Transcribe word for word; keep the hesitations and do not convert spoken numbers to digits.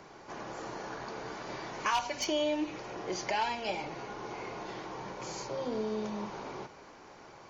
Alpha team is going in. Let's see.